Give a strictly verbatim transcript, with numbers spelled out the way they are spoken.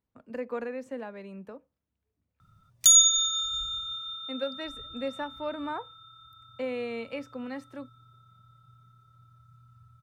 recorrer ese laberinto. Entonces, de esa forma, eh, es como una estructura